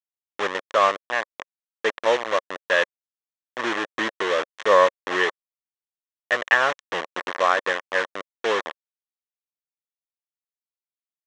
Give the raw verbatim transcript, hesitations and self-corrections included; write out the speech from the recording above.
When they saw him acting, they called him up and said, "The people are so rich," and asked him to divide their inheritance for them.